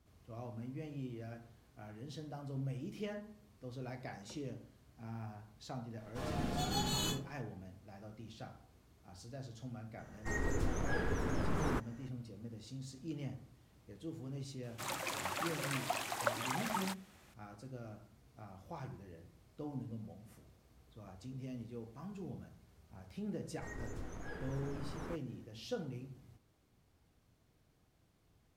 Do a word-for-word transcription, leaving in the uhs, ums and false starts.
主啊，我们愿意啊啊人生当中每一天都是来感谢啊上帝的儿子爱我们来到地上啊，实在是充满感恩。我们弟兄姐妹的心思意念，也祝福那些、啊、愿意聆听啊这个啊话语的人都能够蒙福，是吧？今天你就帮助我们啊听的讲的都一起被你的圣灵